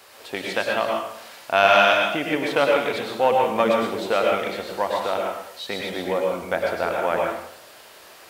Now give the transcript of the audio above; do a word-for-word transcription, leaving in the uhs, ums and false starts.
to set up. Uh, a few people surfing it as a quad, but most people surfing it as a thruster seems to be working better that way.